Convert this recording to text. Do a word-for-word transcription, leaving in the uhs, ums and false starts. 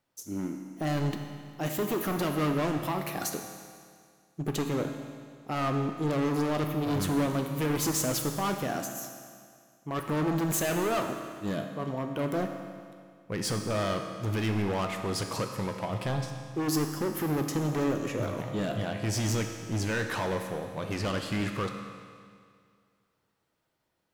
Mm. And I think it comes out very well in podcasting, in particular. Um, you know, there's a lot of comedians who run like very successful podcasts. Mark Normand and Sam Morril yeah. run one, don't they? Wait, so the the video we watched was a clip from a podcast? It was a clip from the Tim Dillon show. Yeah, yeah, because he's like he's very colorful. Like he's got a huge person.